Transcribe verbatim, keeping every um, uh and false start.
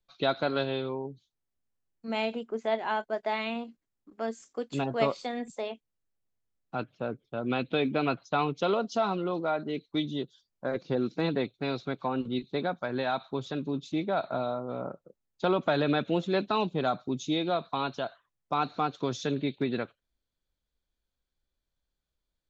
क्या कर रहे हो? मैं ठीक हूँ सर, आप बताएं। बस कुछ मैं तो क्वेश्चन से। अच्छा अच्छा, मैं तो एकदम अच्छा हूँ। चलो अच्छा, हम लोग आज एक क्विज खेलते हैं, देखते हैं उसमें कौन जीतेगा। पहले आप क्वेश्चन पूछिएगा। अ, चलो पहले मैं पूछ लेता हूँ, फिर आप पूछिएगा। पांच पांच पांच क्वेश्चन की क्विज रख।